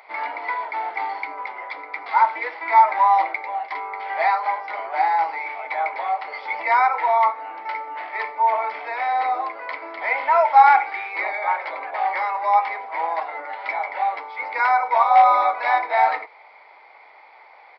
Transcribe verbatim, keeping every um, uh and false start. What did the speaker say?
My sister gotta walk, that lonesome valley. She gotta walk, it for herself. Ain't nobody here gonna walk it for her. She's gotta walk that valley.